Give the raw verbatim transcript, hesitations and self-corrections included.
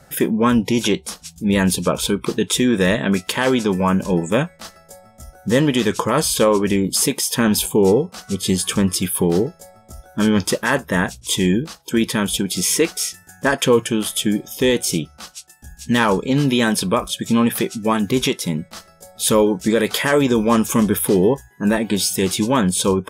fit one digit in the answer box. So we put the two there and we carry the one over. Then we do the cross, so we do six times four, which is twenty-four. And we want to add that to three times two, which is six. That totals to thirty. Now in the answer box we can only fit one digit in. So we got to carry the one from before, and that gives thirty-one. So we